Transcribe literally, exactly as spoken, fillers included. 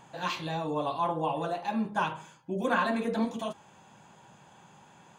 احلى ولا اروع ولا امتع وجون عالمي جدا. ممكن تقعد